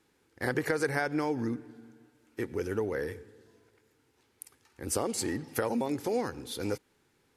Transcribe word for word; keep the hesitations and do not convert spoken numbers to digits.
And because it had no root, it withered away. And some seed fell among thorns, and the